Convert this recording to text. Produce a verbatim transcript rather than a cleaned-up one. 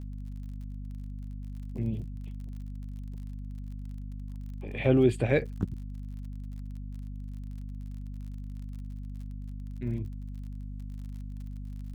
مم. حلو يستحق. مم.